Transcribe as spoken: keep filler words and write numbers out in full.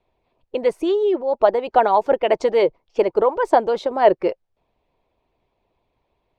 இந்த சிஇஓ பதவிக்கான ஆஃபர் கிடைச்சது எனக்கு ரொம்ப சந்தோஷமா இருக்கு.